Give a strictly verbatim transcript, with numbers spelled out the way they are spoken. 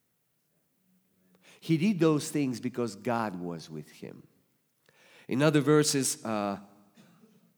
He did those things because God was with him. In other verses, uh,